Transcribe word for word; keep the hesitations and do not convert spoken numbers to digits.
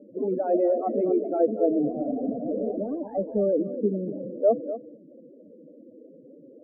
und eine Abhängigkeit bei mir. Ja, also ich bin doch